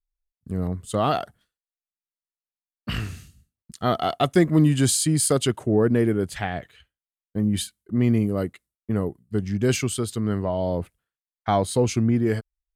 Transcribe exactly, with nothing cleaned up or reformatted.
You know, so I, I, I think when you just see such a coordinated attack, and you meaning like you know the judicial system involved, how social media